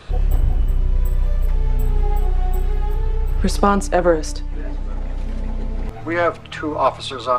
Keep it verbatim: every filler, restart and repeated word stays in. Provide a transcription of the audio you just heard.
Response Everest. We have two officers on